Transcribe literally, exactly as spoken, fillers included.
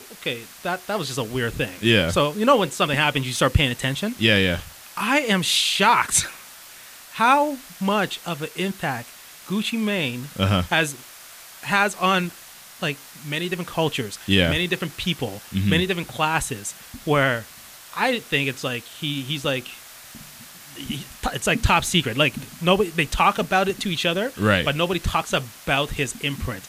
okay, that, that was just a weird thing. Yeah. So, you know when something happens, you start paying attention? Yeah, yeah. I am shocked how much of an impact Gucci Mane uh-huh. has has on, like, many different cultures, yeah. many different people, mm-hmm. many different classes, where I think it's like he he's like, he, it's like top secret. Like, nobody, they talk about it to each other, right. but nobody talks about his imprint